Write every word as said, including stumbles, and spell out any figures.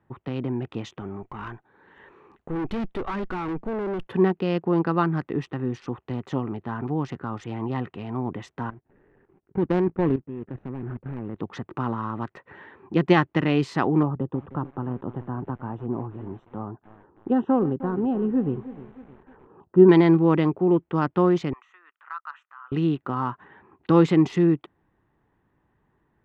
suhteidemme keston mukaan. Kun tietty aika on kulunut, näkee kuinka vanhat ystävyyssuhteet solmitaan vuosikausien jälkeen uudestaan. Kuten politiikassa vanhat hallitukset palaavat ja teattereissa unohdetut kappaleet otetaan takaisin ohjelmistoon ja solmitaan mieli hyvin. Kymmenen vuoden kuluttua toisen syyt rakastaa liikaa, toisen syyt